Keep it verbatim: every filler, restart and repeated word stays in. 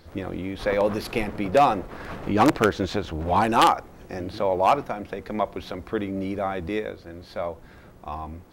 You know, you say, oh, this can't be done. A young person says, why not? And so a lot of times they come up with some pretty neat ideas. And so um,